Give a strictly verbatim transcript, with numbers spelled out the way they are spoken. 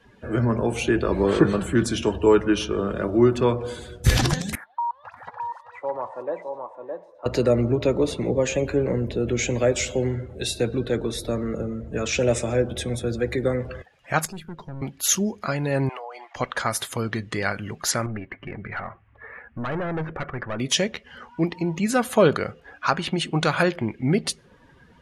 wenn man aufsteht, aber man fühlt sich doch deutlich äh, erholter. Ich war mal verletzt, war mal verletzt. Hatte dann einen Bluterguss im Oberschenkel und äh, durch den Reizstrom ist der Bluterguss dann ähm, ja, schneller verheilt bzw. weggegangen. Herzlich willkommen zu einer neuen Podcast-Folge der Luxamed GmbH. Mein Name ist Patrick Walicek und in dieser Folge habe ich mich unterhalten mit